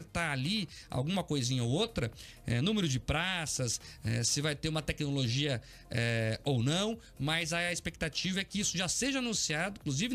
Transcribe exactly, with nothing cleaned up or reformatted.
tá ali alguma coisinha ou outra, é, número de praças, é, se vai ter uma tecnologia é, ou não, mas a expectativa é que isso já seja anunciado, inclusive